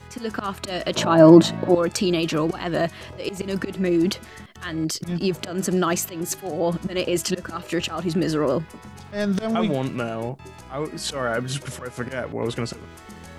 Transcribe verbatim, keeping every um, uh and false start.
to look after a child or a teenager or whatever that is in a good mood and yeah. you've done some nice things for than it is to look after a child who's miserable. And then we... I want now. I, sorry, I just before I forget what I was going to say.